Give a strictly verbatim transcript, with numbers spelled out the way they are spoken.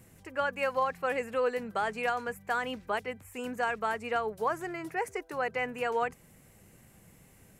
got the award for his role in Bajirao Mastani, but it seems our Bajirao wasn't interested to attend the award.